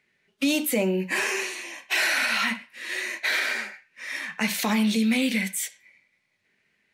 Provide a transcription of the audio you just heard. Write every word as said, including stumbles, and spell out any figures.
beating. I finally made it.